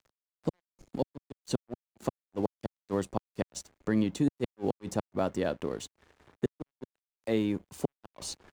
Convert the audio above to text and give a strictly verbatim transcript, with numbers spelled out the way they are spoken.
Welcome to the White Outdoors podcast, bring you to the table while we talk about the outdoors. This is a full house.